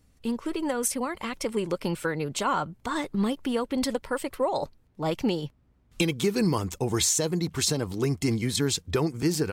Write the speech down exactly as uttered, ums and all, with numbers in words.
including those who aren't actively looking for a new job, but might be open to the perfect role, like me. In a given month, over seventy percent of LinkedIn users don't visit